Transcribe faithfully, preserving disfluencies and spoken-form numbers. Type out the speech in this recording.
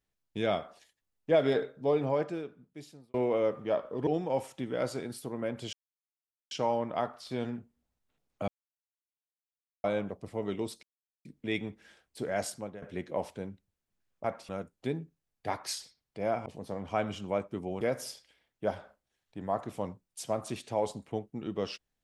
Ja. Ja, wir wollen heute ein bisschen so äh, ja, rum auf diverse Instrumente schauen, Aktien, allem. Doch bevor wir loslegen, zuerst mal der Blick auf den, den DAX, der auf unseren heimischen Waldbewohner jetzt ja die Marke von zwanzigtausend Punkten überschreitet.